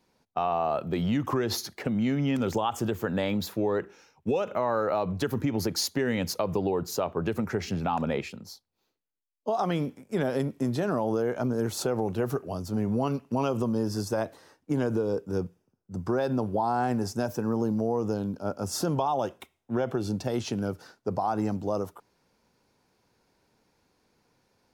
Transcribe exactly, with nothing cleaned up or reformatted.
uh, the Eucharist, communion. There's lots of different names for it. What are uh, different people's experience of the Lord's Supper, different Christian denominations? Well, I mean, you know, in, in general, there I mean, there's several different ones. I mean, one one of them is is that you know the the the bread and the wine is nothing really more than a, a symbolic representation of the body and blood of Christ.